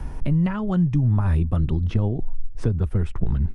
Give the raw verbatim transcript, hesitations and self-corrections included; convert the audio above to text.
"And now undo my bundle, Joe," said the first woman.